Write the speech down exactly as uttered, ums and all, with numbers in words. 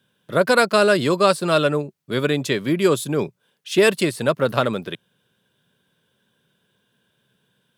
రకరకాల యోగాసనాలను వివరించే వీడియోస్ ను షేర్ చేసిన ప్రధానమంత్రి